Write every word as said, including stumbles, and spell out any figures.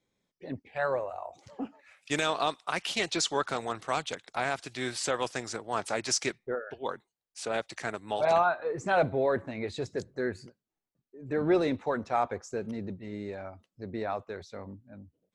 in parallel? You know, um, I can't just work on one project. I have to do several things at once. I just get sure. bored. So I have to kind of multi. Well, it's not a bored thing. It's just that there's, they're really important topics that need to be, uh, to be out there. So, and